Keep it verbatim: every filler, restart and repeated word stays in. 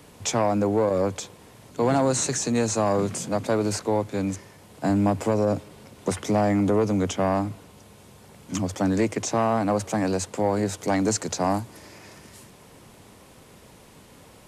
guitar in the world. But when I was sixteen years old, I played with the Scorpions, and my brother was playing the rhythm guitar. I was playing the lead guitar, and I was playing a Les Paul. He was playing this guitar.